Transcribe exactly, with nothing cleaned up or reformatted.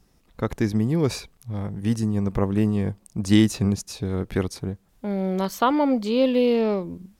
Как-то изменилось видение, направление, деятельность Перцели? На самом деле